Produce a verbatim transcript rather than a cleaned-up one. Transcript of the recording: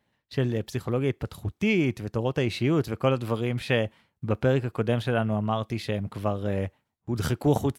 של פסיכולוגיה התפתחותית ותורות האישיות וכל הדברים שבפרק הקודם שלנו אמרתי שהם כבר uh, הודחקו חוץ